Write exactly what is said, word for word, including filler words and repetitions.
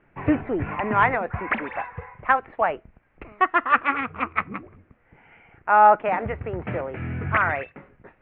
Too sweet. I know, I know it's too sweet, but pout's white. Okay, I'm just being silly. All right.